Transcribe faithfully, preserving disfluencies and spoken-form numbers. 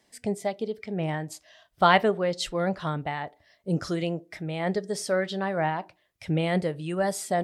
consecutive commands, five of which were in combat, including command of the surge in Iraq, command of U S Central